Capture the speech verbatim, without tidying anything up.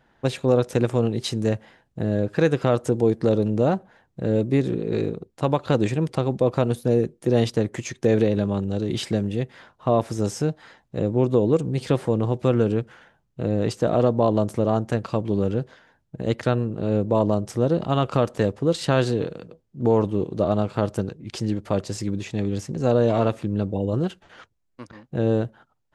Yaklaşık olarak telefonun içinde e, kredi kartı boyutlarında e, bir e, tabaka düşünün. Bu tabakanın üstünde dirençler, küçük devre elemanları, işlemci, hafızası e, burada olur. Mikrofonu, hoparlörü, e, işte ara bağlantıları, anten kabloları, ekran e, bağlantıları anakarta yapılır. Şarj bordu da anakartın ikinci bir parçası gibi düşünebilirsiniz. Araya ara filmle bağlanır. Hı hı.